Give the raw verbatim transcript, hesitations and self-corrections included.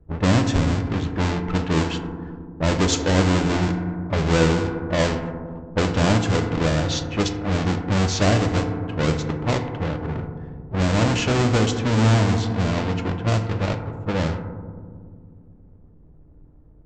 data is being produced by this orderly array of odontoblasts just on the inside of it towards the pulp cavity. And I want to show you those two lines now, which we talked about before.